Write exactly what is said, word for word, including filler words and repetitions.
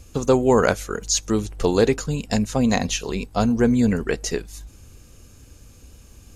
of the war efforts proved politically and financially unremunerative.